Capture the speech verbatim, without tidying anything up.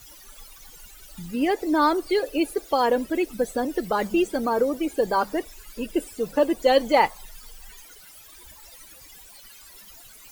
Vietnam च इस पारंपरिक बसंत बाड्ढी समारोह् दी सदाकत इक सुखद चरज ऐ।